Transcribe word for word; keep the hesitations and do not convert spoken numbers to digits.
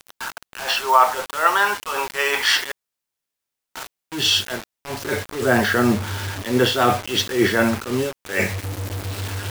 as you are determined to engage in peace and conflict prevention in the Southeast Asian community.